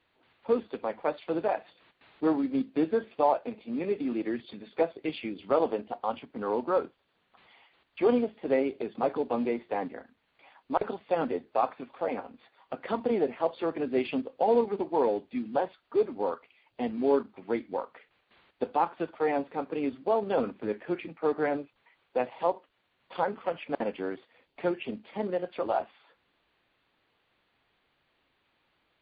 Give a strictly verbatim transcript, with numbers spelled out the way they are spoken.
host of My Quest for the Best, where we meet business, thought, and community leaders to discuss issues relevant to entrepreneurial growth. Joining us today is Michael Bungay-Stanier. Michael founded Box of Crayons, a company that helps organizations all over the world do less good work and more great work. The Box of Crayons company is well known for their coaching programs that help time crunch managers coach in ten minutes or less.